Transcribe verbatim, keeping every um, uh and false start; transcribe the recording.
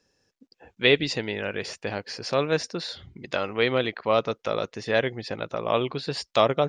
Veebiseminarist tehakse salvestus, mida on võimalik vaadata alates järgmise nädala algusest targalt